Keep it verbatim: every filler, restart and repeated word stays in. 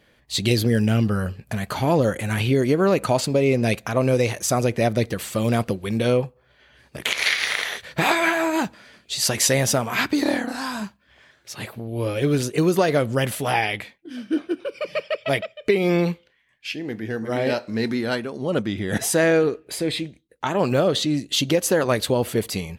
She gives me her number and I call her and I hear, you ever like call somebody and like, I don't know, they it sounds like they have like their phone out the window. Like, ah! She's like saying something, I'll be there. Ah! It's like, whoa, it was, it was like a red flag. Like, bing. She may be here. Maybe, right? I, maybe I don't want to be here. So, so she, I don't know. She, she gets there at like twelve fifteen.